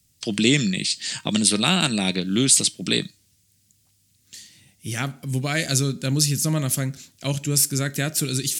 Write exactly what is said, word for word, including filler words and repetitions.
Problem nicht. Aber eine Solaranlage löst das Problem. Ja, wobei, also da muss ich jetzt nochmal nachfragen, auch du hast gesagt, ja, zu, also ich